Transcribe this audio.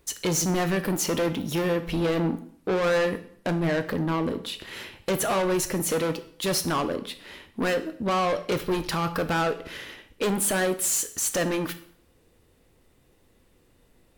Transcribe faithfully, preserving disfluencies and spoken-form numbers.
is never considered European or American knowledge. It's always considered just knowledge. While if we talk about insights stemming